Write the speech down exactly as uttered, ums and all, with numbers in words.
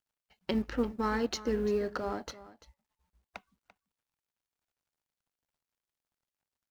and provide the rear guard.